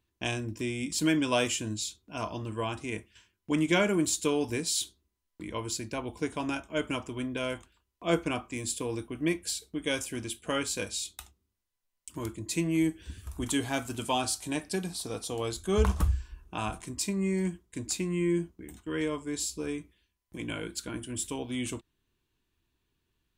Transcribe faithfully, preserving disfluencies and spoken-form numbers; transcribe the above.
and the some emulations uh, on the right here. When you go to install this, we obviously double click on that, open up the window, open up the install Liquid Mix. We go through this process. When we continue, we do have the device connected, so that's always good. Uh, continue, continue, we agree obviously. We know it's going to install the usual